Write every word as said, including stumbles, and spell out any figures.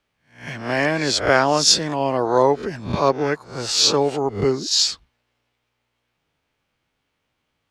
A man is balancing on a rope in public with silver boots.